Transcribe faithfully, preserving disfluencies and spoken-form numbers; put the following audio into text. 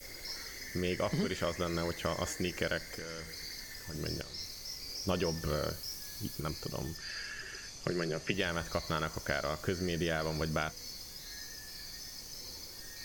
még akkor uh-huh. is az lenne, hogyha a sneakerek, hogy mondjam, nagyobb, nem tudom, hogy mondjam, figyelmet kapnának akár a közmédiában, vagy bár